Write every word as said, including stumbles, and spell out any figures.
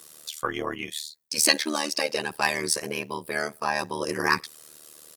for your use. Decentralized identifiers enable verifiable interaction.